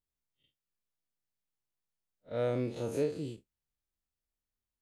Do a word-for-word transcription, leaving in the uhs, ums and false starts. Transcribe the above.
Ähm, tatsächlich